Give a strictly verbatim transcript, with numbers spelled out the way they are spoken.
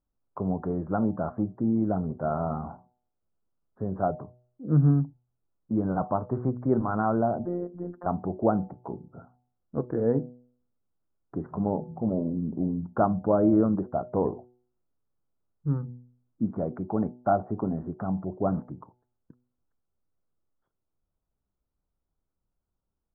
como que es la mitad ficti y la mitad sensato. Ujú. Y en la parte ficti el man habla de- del campo cuántico, weón, Ok. que es como, como un, un campo ahí donde está todo Mm. y que hay que conectarse con ese campo cuántico.